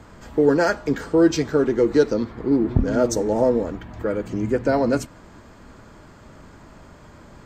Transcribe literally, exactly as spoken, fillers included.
but we're not encouraging her to go get them. Ooh, that's a long one. Greta, can you get that one? That's